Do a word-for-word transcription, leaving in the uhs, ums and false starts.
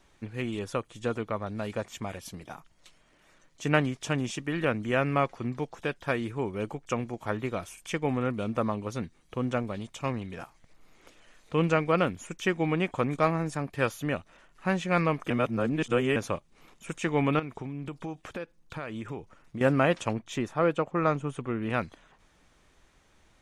회의에서 기자들과 만나 이같이 말했습니다. 지난 이천이십일 년 미얀마 군부 쿠데타 이후 외국 정부 관리가 수치고문을 면담한 것은 돈 장관이 처음입니다. 돈 장관은 수치고문이 건강한 상태였으며 한 시간 넘게 면담에서 수치고문은 군부 쿠데타 이후 미얀마의 정치, 사회적 혼란 수습을 위한